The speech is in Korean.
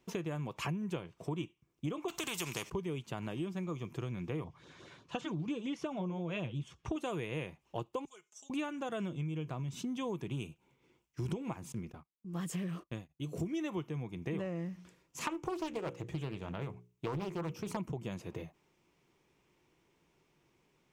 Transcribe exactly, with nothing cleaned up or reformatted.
것에 대한 뭐 단절, 고립 이런 것들이 좀 내포되어 있지 않나 이런 생각이 좀 들었는데요. 사실 우리의 일상 언어에 이 수포자 외에 어떤 걸 포기한다라는 의미를 담은 신조어들이 유독 많습니다. 맞아요. 네, 이거 고민해 볼 대목인데요. 네. 삼포 세대가 대표적이잖아요. 연애, 결혼, 출산 포기한 세대.